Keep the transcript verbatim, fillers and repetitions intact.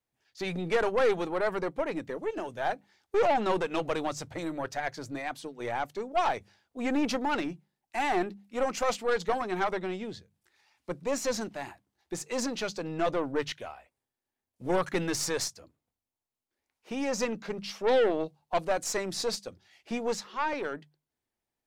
So you can get away with whatever they're putting it there. We know that. We all know that nobody wants to pay any more taxes than they absolutely have to. Why? Well, you need your money, and you don't trust where it's going and how they're going to use it. But this isn't that. This isn't just another rich guy working the system. He is in control of that same system. He was hired